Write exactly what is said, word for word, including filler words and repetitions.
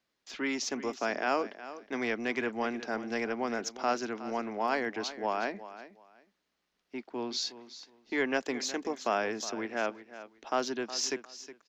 three simplify out, then we have negative one times negative one, that's positive one y, or just y, equals, here nothing simplifies, so we'd have positive six